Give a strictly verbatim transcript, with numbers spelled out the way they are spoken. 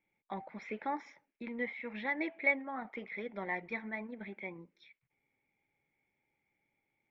En conséquence, ils ne furent jamais pleinement intégrés dans la Birmanie britannique.